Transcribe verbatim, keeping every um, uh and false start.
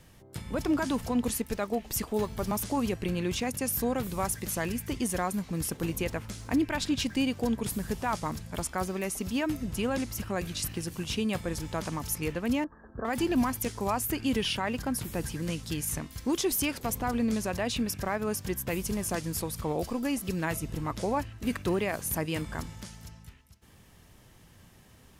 В этом году в конкурсе «Педагог-психолог Подмосковья» приняли участие сорок два специалиста из разных муниципалитетов. Они прошли четыре конкурсных этапа, рассказывали о себе, делали психологические заключения по результатам обследования, проводили мастер-классы и решали консультативные кейсы. Лучше всех с поставленными задачами справилась представительница Одинцовского округа из гимназии Примакова Виктория Савенко.